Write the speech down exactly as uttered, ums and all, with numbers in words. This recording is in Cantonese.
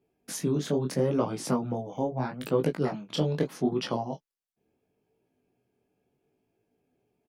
少數者來受無可挽救的臨終的苦楚。